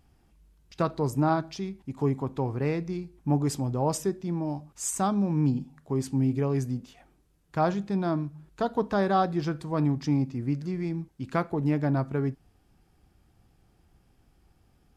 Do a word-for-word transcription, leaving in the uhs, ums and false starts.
Šta to znači i koliko to vredi, mogli smo da osjetimo samo mi koji smo igrali s Didijem. Kažite nam kako taj rad i žrtvovanje učiniti vidljivim i kako od njega napraviti